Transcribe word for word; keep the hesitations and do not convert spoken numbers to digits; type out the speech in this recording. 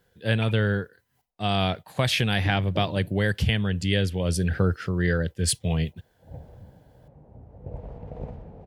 another uh, question I have about like where Cameron Diaz was in her career at this point.